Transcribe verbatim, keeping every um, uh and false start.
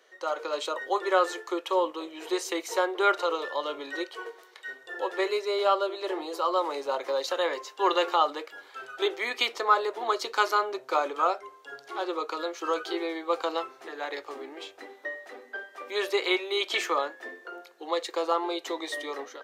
arkadaşlar. O birazcık kötü oldu. yüzde seksen dört alabildik. O belediyeyi alabilir miyiz? Alamayız arkadaşlar. Evet, burada kaldık. Ve büyük ihtimalle bu maçı kazandık galiba. Hadi bakalım şu rakibe bir bakalım neler yapabilmiş. yüzde elli iki şu an. Bu maçı kazanmayı çok istiyorum şu an.